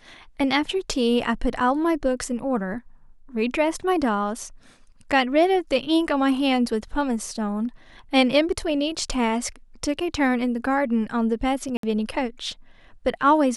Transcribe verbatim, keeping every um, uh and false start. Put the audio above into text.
And after tea, I put all my books in order, redressed my dolls, got rid of the ink on my hands with pumice stone, and in between each task, took a turn in the garden on the passing of any coach, but always